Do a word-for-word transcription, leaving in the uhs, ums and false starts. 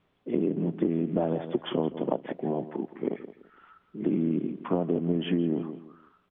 noter la restriction automatique pour que les prendre des mesures